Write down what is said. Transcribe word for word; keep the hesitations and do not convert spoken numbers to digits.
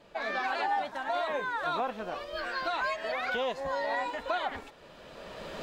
Gorszy to. Cześć.